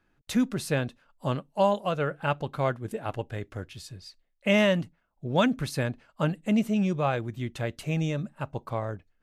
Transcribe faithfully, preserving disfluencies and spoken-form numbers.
two percent on all other Apple Card with Apple Pay purchases, and one percent on anything you buy with your titanium Apple Card